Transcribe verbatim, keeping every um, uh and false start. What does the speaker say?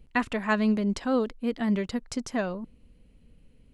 After having been towed, it undertook to tow.